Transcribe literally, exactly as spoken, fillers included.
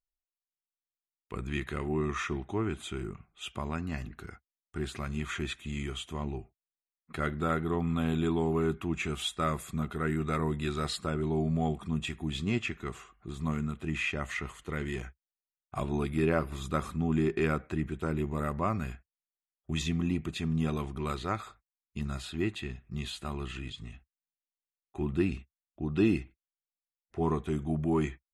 Под вековую шелковицею спала нянька, прислонившись к ее стволу. Когда огромная лиловая туча, встав на краю дороги, заставила умолкнуть и кузнечиков, знойно трещавших в траве, а в лагерях вздохнули и оттрепетали барабаны, у земли потемнело в глазах, и на свете не стало жизни. «Куды? Куды?» Поротой губой